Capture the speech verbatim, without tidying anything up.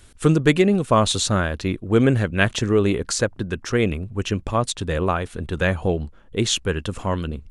From the beginning of our society, women have naturally accepted the training which imparts to their life and to their home a spirit of harmony.